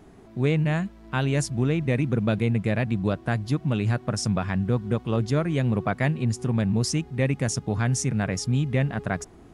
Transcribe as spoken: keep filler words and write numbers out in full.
Wena, alias bule dari berbagai negara dibuat takjub melihat persembahan Dok Dok Lojor yang merupakan instrumen musik dari Kasepuhan Sirna Resmi dan atraksi